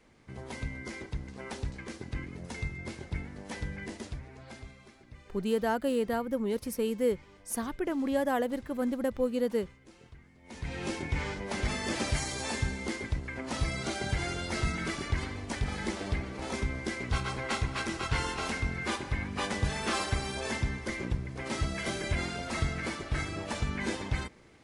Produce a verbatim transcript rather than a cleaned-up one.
புதியதாக ஏதாவது முயற்சி செய்து சாப்பிட முடியாத அளவிற்கு வந்துவிடப் போகிறது.